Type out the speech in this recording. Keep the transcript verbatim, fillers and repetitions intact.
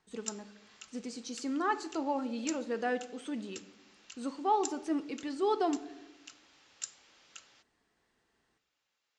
підозрюваних. З дві тисячі сімнадцятого її розглядають у суді. Зухвало за цим епізодом